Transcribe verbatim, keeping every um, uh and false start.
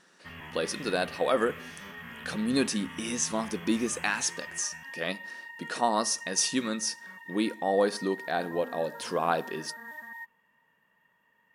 plays into that. However, community is one of the biggest aspects, okay? Because as humans, we always look at what our tribe is